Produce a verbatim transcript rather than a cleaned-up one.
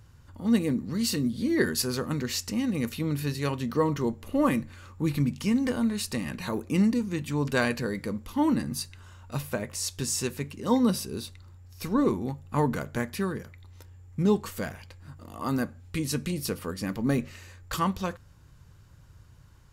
Only in recent years has our understanding of human physiology grown to a point where we can begin to understand how individual dietary components affect specific illnesses through our gut bacteria. Milk fat on that piece of pizza, for example, may complex